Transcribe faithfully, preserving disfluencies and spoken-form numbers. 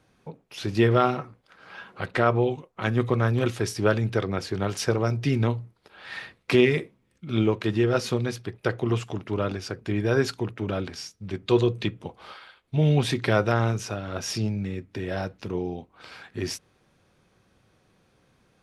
Se lleva a cabo año con año el Festival Internacional Cervantino, que lo que lleva son espectáculos culturales, actividades culturales de todo tipo, música, danza, cine, teatro,